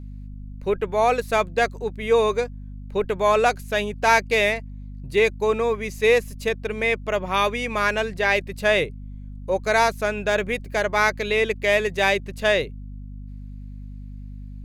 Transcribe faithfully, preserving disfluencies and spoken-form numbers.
Football शब्दक उपयोग फुटबॉलक संहिताकेँ, जे कोनो विशेष क्षेत्रमे प्रभावी मानल जाइत छै, ओकरा सन्दर्भित करबाक लेल कयल जाइत छै।